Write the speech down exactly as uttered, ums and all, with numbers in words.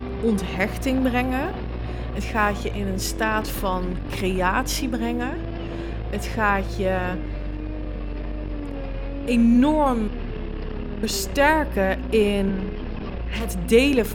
onthechting brengen. Het gaat je in een staat van creatie brengen. Het gaat je enorm versterken in het delen